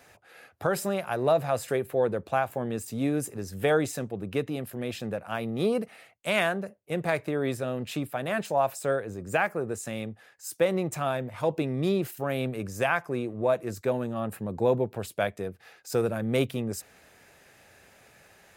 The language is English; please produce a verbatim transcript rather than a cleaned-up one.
Personally, I love how straightforward their platform is to use. It is very simple to get the information that I need, and Impact Theory's own chief financial officer is exactly the same, spending time helping me frame exactly what is going on from a global perspective so that I'm making this